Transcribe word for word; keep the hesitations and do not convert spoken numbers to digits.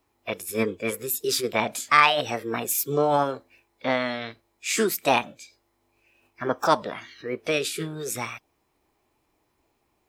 at Zim, there's this issue that I have my small uh, shoe stand. I'm a cobbler. I repair shoes. I